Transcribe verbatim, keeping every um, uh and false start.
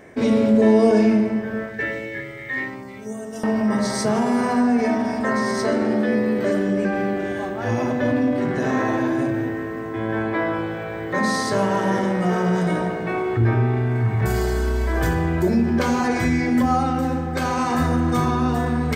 Pindoy, walang masayang na sandali habang kita'y kasama. Kung tayo'y magkakaroon